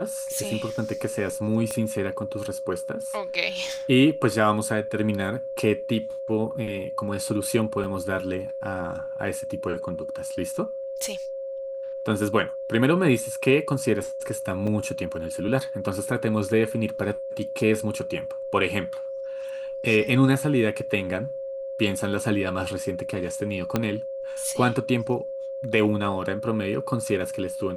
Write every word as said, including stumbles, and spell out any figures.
Es Sí, importante que seas muy sincera con tus respuestas ok. y pues ya vamos a determinar qué tipo eh, como de solución podemos darle a, a ese tipo de conductas. ¿Listo? Sí. Entonces, bueno, primero me dices que consideras que está mucho tiempo en el celular. Entonces tratemos de definir para ti qué es mucho tiempo. Por ejemplo, eh, en una salida que tengan, piensa en la salida más reciente que hayas tenido con él. Sí. ¿Cuánto tiempo de una hora en promedio consideras que le estuvo